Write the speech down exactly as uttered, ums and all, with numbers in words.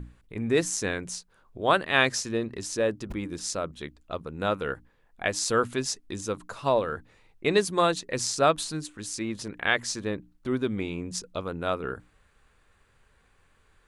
In this sense, one accident is said to be the subject of another, as surface is of color, inasmuch as substance receives an accident through the means of another.